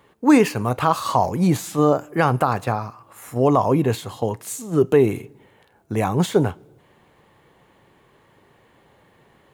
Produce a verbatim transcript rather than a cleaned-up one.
为什么他好意思让大家服劳役的时候自备粮食呢？